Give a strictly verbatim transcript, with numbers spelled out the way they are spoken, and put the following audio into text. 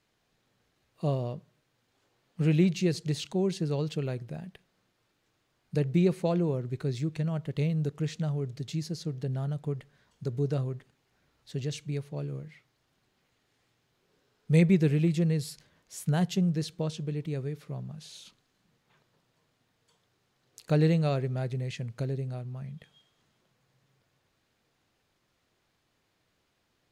uh, religious discourse is also like that. That be a follower, because you cannot attain the Krishnahood, the Jesushood, the Nanakhood, the Buddhahood. So just be a follower. Maybe the religion is snatching this possibility away from us, coloring our imagination, coloring our mind.